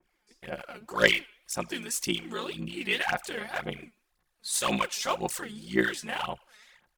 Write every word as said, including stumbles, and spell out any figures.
uh, great. Something this team really needed after having so much trouble for years now.